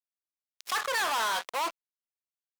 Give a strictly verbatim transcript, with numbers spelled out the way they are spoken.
さくらは東